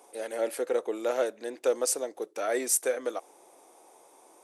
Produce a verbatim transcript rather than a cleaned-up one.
يعني هي الفكرة كلها ان انت مثلا كنت عايز تعمل